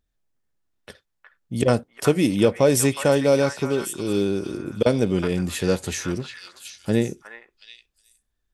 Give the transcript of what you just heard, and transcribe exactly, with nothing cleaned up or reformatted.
Ya tabii yapay zeka ile alakalı e, ben de böyle endişeler taşıyorum. Hani